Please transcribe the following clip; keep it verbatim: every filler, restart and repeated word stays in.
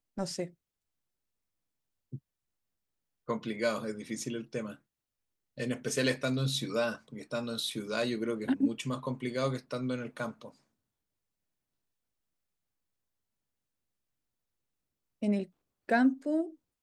No sé. Complicado, es difícil el tema. En especial estando en ciudad, porque estando en ciudad yo creo que es mucho más complicado que estando en el campo. En el campo,